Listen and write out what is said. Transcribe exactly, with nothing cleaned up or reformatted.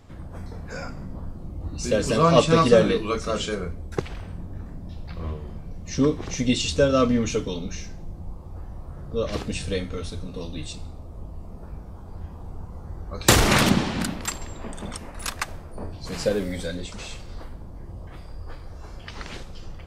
İstersen alttakilerle. Uzak karşı eve. Şu, şu geçişler daha bir yumuşak olmuş. Bu da altmış frame per second olduğu için. Ateş. Sesler de bir güzelleşmiş.